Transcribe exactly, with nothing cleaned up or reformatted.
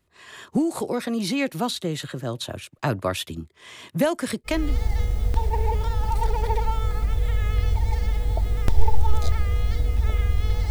Hoe georganiseerd was deze geweldsuitbarsting? Welke gekende...